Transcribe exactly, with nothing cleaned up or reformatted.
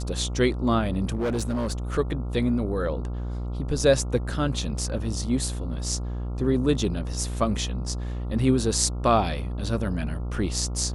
a straight line into what is the most crooked thing in the world. He possessed the conscience of his usefulness, the religion of his functions, and he was a spy as other men are priests.